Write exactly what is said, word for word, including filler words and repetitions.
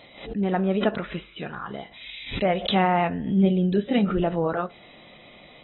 nella mia vita professionale, perché nell'industria in cui lavoro